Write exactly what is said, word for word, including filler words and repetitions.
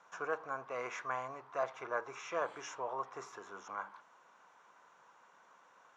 sürətlə dəyişməyini dərk elədikcə bir sualı tez-tez özünə